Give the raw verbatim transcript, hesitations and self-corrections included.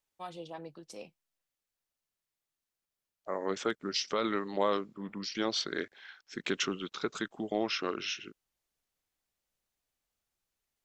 Moi, j'ai jamais goûté. Alors ouais, c'est vrai que le cheval, euh, moi, d'où d'où je viens, c'est c'est quelque chose de très très courant. Je, je-